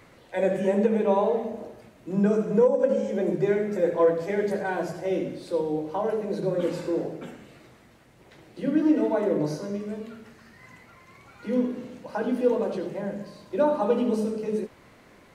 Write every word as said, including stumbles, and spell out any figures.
And at the end of it all, no, nobody even dared to or cared to ask, hey, so how are things going at school? Do you really know why you're Muslim even? Do you, how do you feel about your parents? You know how many Muslim kids